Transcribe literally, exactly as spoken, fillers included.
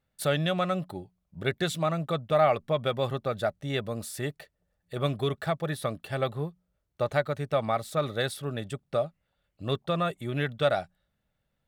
ସୈନ୍ୟମାନଙ୍କୁ ବ୍ରିଟିଶମାନଙ୍କ ଦ୍ୱାରା ଅଳ୍ପ ବ୍ୟବହୃତ ଜାତି ଏବଂ ଶିଖ୍ ଏବଂ ଗୁର୍ଖା ପରି ସଂଖ୍ୟାଲଘୁ ତଥାକଥିତ ମାର୍ଶଲ ରେସ୍‌ରୁ ନିଯୁକ୍ତ ନୂତନ ୟୁନିଟ୍ ଦ୍ୱାରା